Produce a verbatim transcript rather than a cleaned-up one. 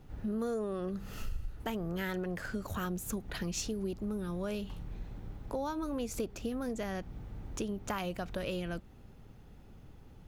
มึงแต่งงานมันคือความสุขทั้งชีวิตมึงนะเว้ยกูว่ามึงมีสิทธิ์ที่มึงจะจริงใจกับตัวเองแล้ว